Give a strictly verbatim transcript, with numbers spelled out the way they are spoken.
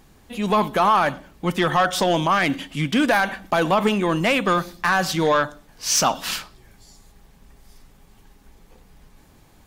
you love God with your heart, soul, and mind. You do that by loving your neighbor as yourself.